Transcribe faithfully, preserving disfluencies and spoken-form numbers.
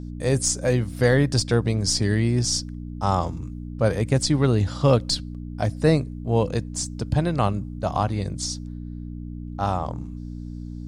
it's a very disturbing series, um, but it gets you really hooked. I think, well, it's dependent on the audience. Um,